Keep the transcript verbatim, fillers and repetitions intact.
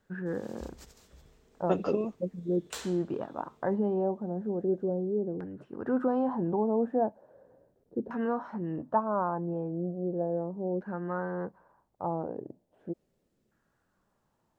就是呃本科有什么区别吧，而且也有可能是我这个专业的问题。我这个专业很多都是，就他们都很大年纪了，然后他们呃。